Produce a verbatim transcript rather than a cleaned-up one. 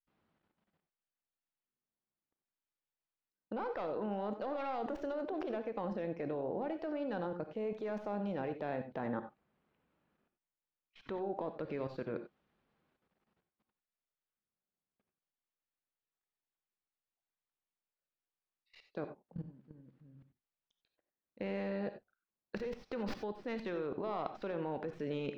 なんか、うん、わだから私の時だけかもしれんけど、割とみんななんかケーキ屋さんになりたいみたいな人多かった気がする。した。うんうんうん。えー、ででもスポーツ選手はそれも別に